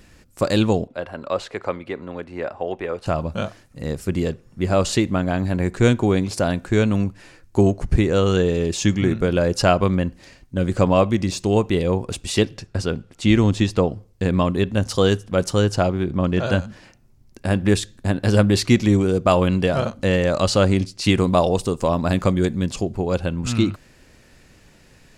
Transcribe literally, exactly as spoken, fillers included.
for alvor, at han også skal komme igennem nogle af de her hårde bjergetapper. Ja. Øh, fordi at vi har jo set mange gange, at han kan køre en god enkeltstart, han kører nogle gode kuperede øh, cykelløb mm. eller etapper, men når vi kommer op i de store bjerge, og specielt, altså Giroen sidste år, øh, Mount Etna, tredje, var det tredje etape i Mount Etna, ja, ja. Han bliver, han, altså han bliver skidt lige ud af bagenden der, ja. øh, og så er hele Giroen bare overstået for ham, og han kom jo ind med en tro på, at han måske... Mm.